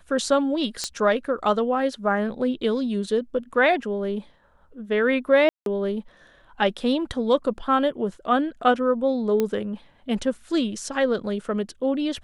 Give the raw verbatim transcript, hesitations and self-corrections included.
for some weeks strike or otherwise violently ill-use it, but gradually, very gradually, I came to look upon it with unutterable loathing, and to flee silently from its odious